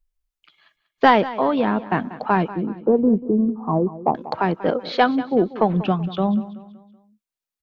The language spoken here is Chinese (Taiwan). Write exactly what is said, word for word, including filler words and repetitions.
在欧亚板块与菲律宾海板块的相互碰撞中，